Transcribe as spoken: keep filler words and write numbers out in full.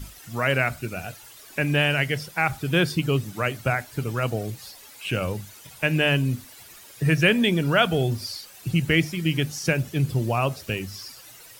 right after that. And then I guess after this, he goes right back to the Rebels show. And then his ending in Rebels, he basically gets sent into wild space